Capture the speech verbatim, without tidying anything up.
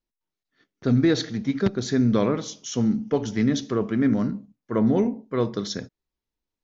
També es critica que cent dòlars són pocs diners per al primer món, però molt per al tercer.